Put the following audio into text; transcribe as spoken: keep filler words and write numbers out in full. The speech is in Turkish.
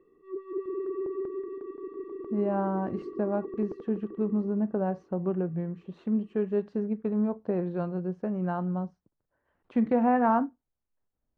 Ya işte bak biz çocukluğumuzda ne kadar sabırla büyümüşüz. Şimdi çocuğa çizgi film yok televizyonda desen inanmaz. Çünkü her an